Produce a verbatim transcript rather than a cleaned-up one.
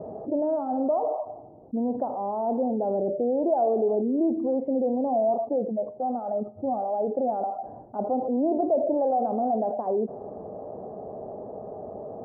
ഇങ്ങനെ കാണുമ്പോൾ നിങ്ങൾക്ക് ആകെ എന്താ പറയുക പേടിയാവുമല്ലോ, വലിയ ഇക്വേഷൻ ഇത് എങ്ങനെ ഓർത്ത് വെക്കും, എക്സ് വൺ ആണോ എക്സ് ടു ആണോ വൈ ത്രീ ആണോ. അപ്പം ഇനിയിപ്പോൾ തെറ്റില്ലല്ലോ, നമ്മൾ എന്താ സൈഡ്